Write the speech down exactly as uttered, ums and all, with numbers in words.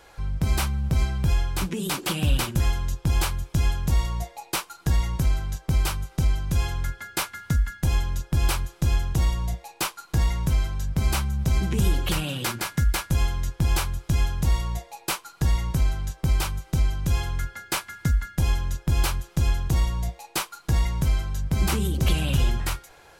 Beat Game. Beat Game. Beat Game.